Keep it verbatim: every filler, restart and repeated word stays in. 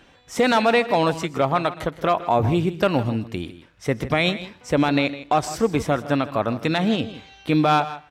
से नाम कौन ग्रह नक्षत्र अभिहित नुहंती, सेथिपाई सेमाने अश्रु विसर्जन करती नहीं किंबा